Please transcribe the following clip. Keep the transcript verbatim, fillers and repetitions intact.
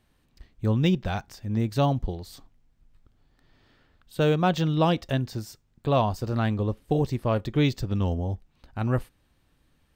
You'll need that in the examples. So imagine light enters glass at an angle of forty-five degrees to the normal and ref